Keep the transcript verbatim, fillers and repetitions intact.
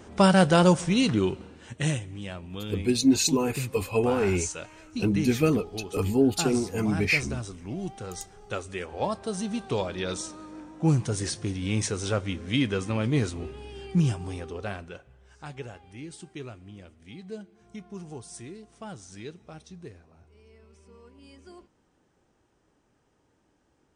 para dar ao filho. É, minha mãe, the business life of Hawaii, and developed a vaulting ambition. Das lutas, das derrotas e vitórias. Quantas experiências já vividas, não é mesmo? Minha mãe adorada, agradeço pela minha vida e por você fazer parte dela.